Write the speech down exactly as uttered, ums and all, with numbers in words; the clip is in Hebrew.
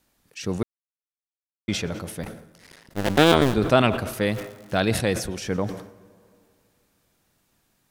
שובל של הקפה. נדבר עם דותן על קפה, תהליך הייצור שלו.